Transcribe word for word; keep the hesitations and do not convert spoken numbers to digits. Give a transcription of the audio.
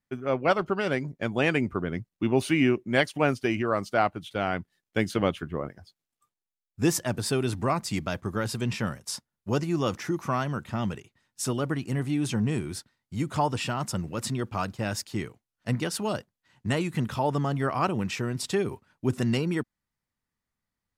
uh, weather permitting and landing permitting, we will see you next Wednesday here on Stoppage Time. Thanks so much for joining us. This episode is brought to you by Progressive Insurance. Whether you love true crime or comedy, celebrity interviews or news, you call the shots on what's in your podcast queue. And guess what? Now you can call them on your auto insurance too with the Name Your